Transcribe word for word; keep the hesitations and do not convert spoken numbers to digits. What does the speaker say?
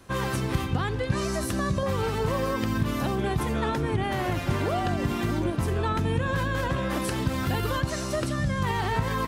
ባንድ ላይ ተስማሙ እውነትና ምሕረት እውነትና ምሕረት መግባት ተቻለ